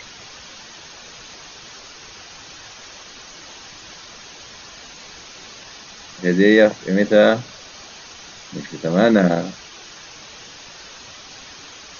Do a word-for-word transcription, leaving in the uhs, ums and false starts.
هدية في قيمتها مش في ثمنها.